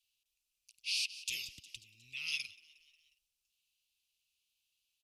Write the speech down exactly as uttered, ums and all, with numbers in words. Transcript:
Stirb, du Narr!